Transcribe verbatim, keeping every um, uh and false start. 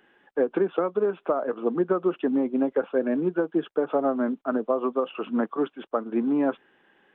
Ε, τρεις άντρες, τα εβδομήντα τους και μια γυναίκα στα ενενήντα της πέθαναν ανεβάζοντας τους νεκρούς της πανδημίας